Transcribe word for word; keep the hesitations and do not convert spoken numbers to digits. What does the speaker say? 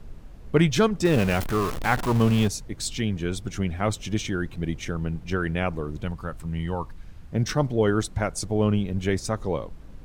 But he jumped in after acrimonious exchanges between House Judiciary Committee Chairman Jerry Nadler, the Democrat from New York, and Trump lawyers Pat Cipollone and Jay Sekulow.